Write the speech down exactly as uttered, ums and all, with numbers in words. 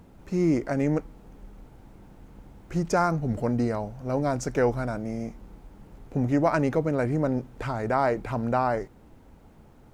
พี่อันนี้พี่จ้างผมคนเดียวแล้วงานสเกลขนาดนี้ผมคิดว่าอันนี้ก็เป็นอะไรที่มันถ่ายได้ทำได้